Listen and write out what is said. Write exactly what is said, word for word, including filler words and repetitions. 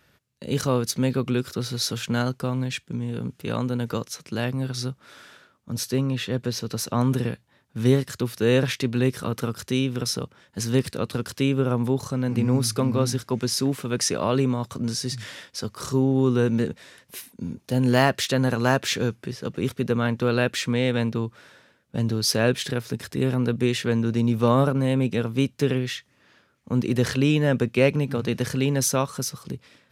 Ich habe jetzt mega Glück, dass es so schnell gegangen ist bei mir und bei anderen geht es halt länger so. Und das Ding ist eben so, das andere wirkt auf den ersten Blick attraktiver. So. Es wirkt attraktiver am Wochenende in den Ausgang gehen, sich besaufen, weil sie alle machen. Das ist so cool. Dann lebst du, dann erlebst du etwas. Aber ich bin der Meinung, du erlebst mehr, wenn du, wenn du selbstreflektierender bist, wenn du deine Wahrnehmung erweiterst und in den kleinen Begegnungen oder in den kleinen Sachen so ein bisschen